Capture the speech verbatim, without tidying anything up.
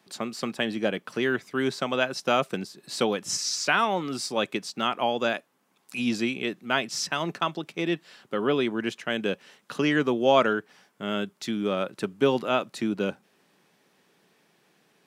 Some sometimes you got to clear through some of that stuff, and so it sounds like it's not all that easy. It might sound complicated, but really we're just trying to clear the water uh, to uh, to build up to the